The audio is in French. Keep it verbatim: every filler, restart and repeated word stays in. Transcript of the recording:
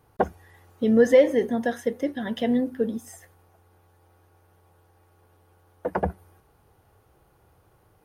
Mais Moses est intercepté par un camion de police.